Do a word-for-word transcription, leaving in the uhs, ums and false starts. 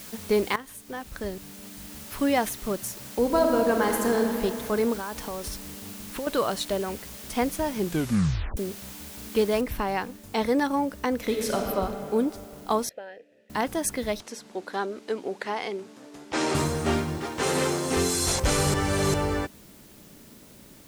Den ersten April. Frühjahrsputz. Oberbürgermeisterin fegt vor dem Rathaus. Fotoausstellung. Tänzer hinter. Gedenkfeier. Erinnerung an Kriegsopfer und Auswahl. Altersgerechtes Programm im O K N.